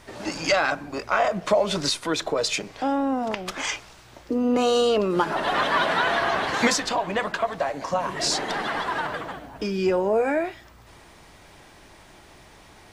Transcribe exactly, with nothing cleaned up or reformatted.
Yeah, I have problems with this first question. Oh, name. Mister Tall, we never covered that in class. Your